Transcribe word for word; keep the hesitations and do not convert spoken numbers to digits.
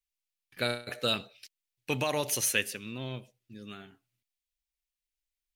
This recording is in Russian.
как-то побороться с этим, но не знаю.